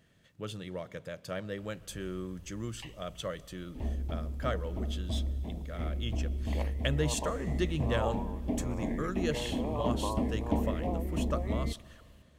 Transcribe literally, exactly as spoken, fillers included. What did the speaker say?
It wasn't Iraq at that time. They went to Jerusalem, uh, sorry, to uh, Cairo, which is in uh, Egypt. And they started digging down to the earliest mosque that they could find, the Fustat Mosque,